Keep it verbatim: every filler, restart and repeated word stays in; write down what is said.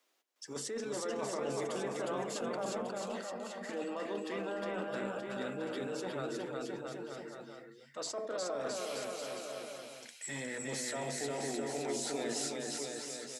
Se vocês levarem literalmente criando uma doutrina, criando doutrinas erradas. Tá só para é, mostrar um pouco como isso é.